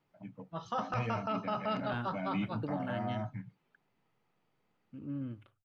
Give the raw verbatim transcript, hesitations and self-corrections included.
di proposal yang di daerah Bali Utara. Mm-mm.